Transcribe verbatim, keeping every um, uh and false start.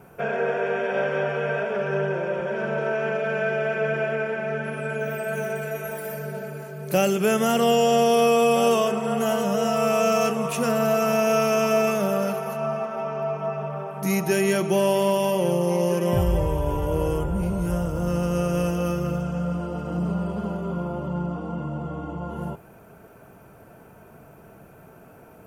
قلب مرا نرم کرد دیده بارانی‌ام،